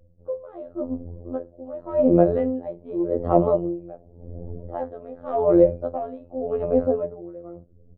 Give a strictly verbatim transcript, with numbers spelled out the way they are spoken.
ก็ไม่คือมันกูไม่ค่อยเห็นมันเล่นไอจีเลยทำอ่ะมึงแบบถ้าจะไม่เข้าเลยสตอรี่กูมันยังไม่เคยมาดูเลยมั้ง